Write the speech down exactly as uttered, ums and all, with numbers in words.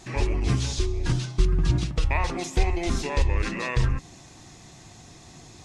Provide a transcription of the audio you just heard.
Vámonos, vamos todos a bailar.